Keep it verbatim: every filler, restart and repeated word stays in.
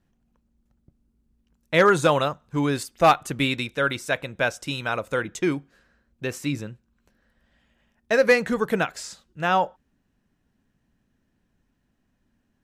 Arizona, who is thought to be the thirty-second best team out of thirty-two this season. And the Vancouver Canucks. Now,